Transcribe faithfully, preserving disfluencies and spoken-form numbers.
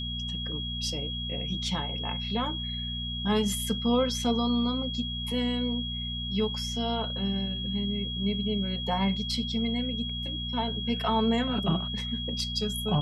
bir takım şey e, hikayeler falan. Yani spor salonuna mı gittim yoksa e, hani ne bileyim böyle dergi çekimine mi gittim? Ben pek anlayamadım açıkçası.